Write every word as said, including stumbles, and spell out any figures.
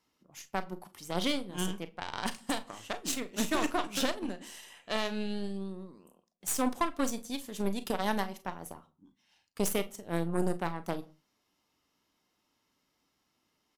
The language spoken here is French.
bon, je ne suis pas beaucoup plus âgée, mmh. c'était pas... je, je suis encore jeune. Euh, si on prend le positif, je me dis que rien n'arrive par hasard. Que cette euh, monoparentalité